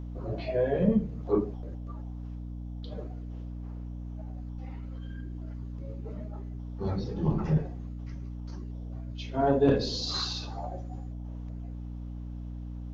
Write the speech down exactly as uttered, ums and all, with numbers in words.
Okay. Try this.